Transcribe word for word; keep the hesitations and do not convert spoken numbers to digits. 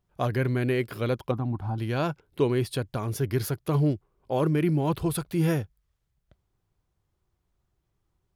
اگر میں نے ایک غلط قدم اٹھا لیا تو میں اس چٹان سے گر سکتا ہوں اور میری موت ہو سکتی ہے۔